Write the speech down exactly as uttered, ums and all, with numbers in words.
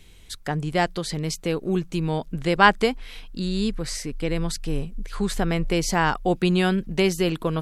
candidatos en este último debate y pues queremos que justamente esa opinión desde el conocimiento